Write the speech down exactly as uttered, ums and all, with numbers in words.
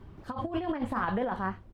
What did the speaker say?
เขาพูดเรื่องแมงสาบด้วยเหรอคะ